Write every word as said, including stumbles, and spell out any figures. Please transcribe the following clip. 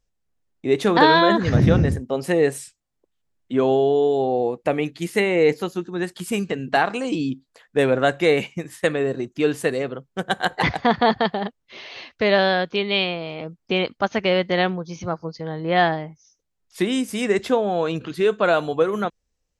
Y de hecho, también varias Ah, animaciones. Entonces, yo también quise, estos últimos días quise intentarle y de verdad que se me derritió el cerebro. pero tiene, tiene, pasa que debe tener muchísimas funcionalidades. Sí, sí, de hecho, inclusive para mover una